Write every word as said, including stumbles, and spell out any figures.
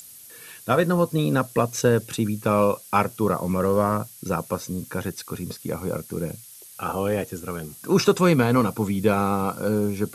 Dávid Novotný na place přivítal Artura Omarova, zápasníka řecko-římský. Ahoj, Arture. Ahoj, já tě zdravím. Už to tvoje jméno napovídá, že